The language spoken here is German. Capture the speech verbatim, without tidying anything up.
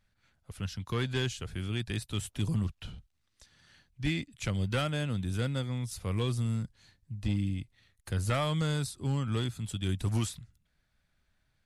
Auf לשון קודש, auf Ivrit heißt das Tirannut. Die Chamadanen und die Senderinnen verlassen die Kasarmes und laufen zu den Autobussen.